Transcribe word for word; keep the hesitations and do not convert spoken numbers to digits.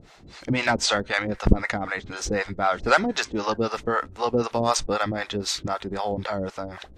I mean, not start camp. You have to find the combination of the save and powers. Because I might just do a little bit of the fir- a little bit of the boss, but I might just not do the whole entire thing.